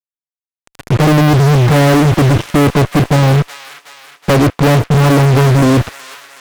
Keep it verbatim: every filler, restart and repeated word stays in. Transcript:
The lead would die into the state of the town, but it was no longer lead.